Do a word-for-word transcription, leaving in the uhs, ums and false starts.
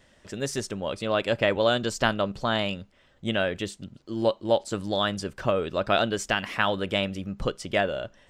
And this system works. You're like, okay, well, I understand I'm playing, you know, just lo lots of lines of code. Like, I understand how the game's even put together.